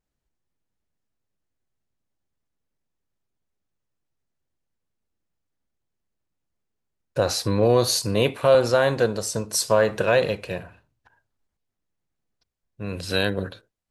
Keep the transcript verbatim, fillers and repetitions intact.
Das muss Nepal sein, denn das sind zwei Dreiecke. Hm, sehr gut.